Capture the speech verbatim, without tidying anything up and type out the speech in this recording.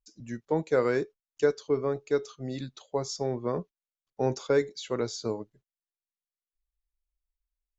du Pencarré, quatre-vingt-quatre mille trois cent vingt Entraigues-sur-la-Sorgue